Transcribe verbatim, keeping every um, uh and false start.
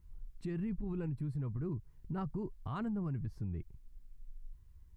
Cherry పువ్వులను చూసినప్పుడు నాకు ఆనందం అనిపిస్తుంది.